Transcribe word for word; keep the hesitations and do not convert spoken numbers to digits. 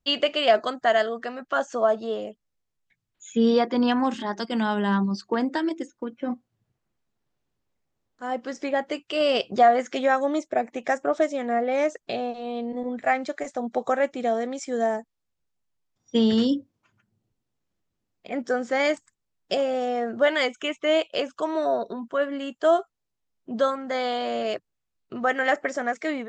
Y te quería contar algo que me pasó ayer. Sí, ya teníamos rato que no hablábamos. Cuéntame, te escucho. Ay, pues fíjate que ya ves que yo hago mis prácticas profesionales en un rancho que está un poco retirado de mi ciudad. Sí, Entonces, eh, bueno, es que este es como un pueblito donde, bueno, las personas que viven